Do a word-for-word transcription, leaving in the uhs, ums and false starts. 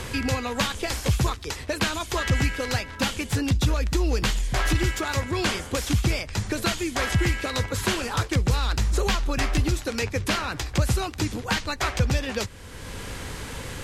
on a rocket, but fuck it. It's not our fault that we collect ducats and enjoy doing it. So you try to ruin it, but you can't. Cause every race, creed, color, pursuing it, I can rhyme. So I put it to use to make a dime. But some people act like I committed a